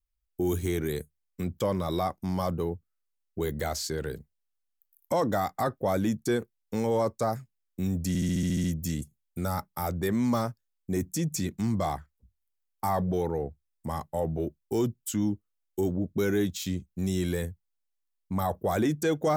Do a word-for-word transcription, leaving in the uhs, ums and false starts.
ohere ntọala mmadụ wegasịrị. Ọ ga-akwalite nghọta, ndidi na adịmma n'etiti mba, agbụrụ ma ọ bụ otu okpukperechi niile, ma kwalitekwa